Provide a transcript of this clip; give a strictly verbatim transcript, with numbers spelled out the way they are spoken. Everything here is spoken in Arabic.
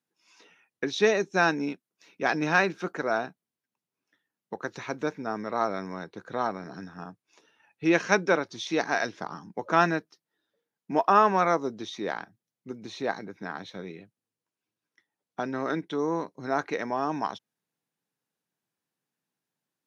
الشيء الثاني يعني هاي الفكرة وقد تحدثنا مرارا وتكرارا عنها، هي خدرت الشيعة ألف عام، وكانت مؤامرة ضد الشيعة ضد الشيعة الاثنى عشرية، أنه أنتم هناك إمام معصوم